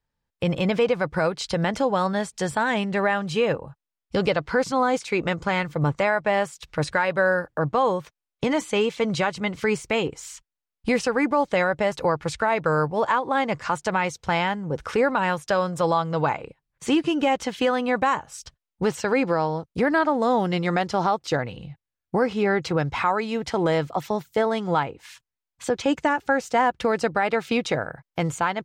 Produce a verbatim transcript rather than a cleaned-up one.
an innovative approach to mental wellness designed around you. You'll get a personalized treatment plan from a therapist, prescriber, or both in a safe and judgment-free space. Your Cerebral therapist or prescriber will outline a customized plan with clear milestones along the way, so you can get to feeling your best. With Cerebral, you're not alone in your mental health journey. We're here to empower you to live a fulfilling life. So take that first step towards a brighter future and sign up